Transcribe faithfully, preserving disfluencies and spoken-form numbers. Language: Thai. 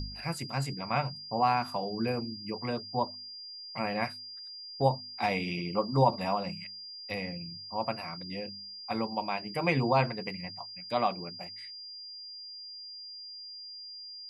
ห้าสิบห้าสิบแล้วมั้งเพราะว่าเขาเริ่มยกเลิกพวกอะไรนะพวกไอ้รถร่วมแล้วอะไรเงี้ยเออเพราะว่าปัญหามันเยอะอารมณ์ประมาณนี้ก็ไม่รู้ว่ามันจะเป็นยังไงต่อเนี่ยก็รอดูกันไป